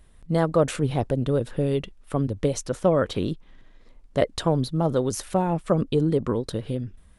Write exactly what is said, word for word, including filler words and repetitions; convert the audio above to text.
Now Godfrey happened to have heard from the best authority that Tom's mother was far from illiberal to him.